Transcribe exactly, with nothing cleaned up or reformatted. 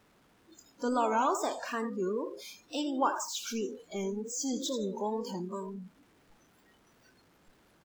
The Laurels at Cairnhill, Eng Watt Street and Ci Zheng Gong Temple.